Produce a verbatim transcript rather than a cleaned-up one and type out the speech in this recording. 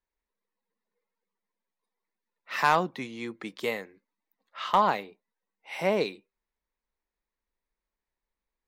How do you begin? Hi, hey.